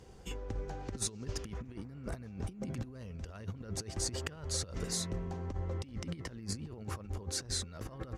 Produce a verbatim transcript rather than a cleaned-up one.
Somit bieten wir Ihnen einen individuellen dreihundertsechzig Grad Service. Die Digitalisierung von Prozessen erfordert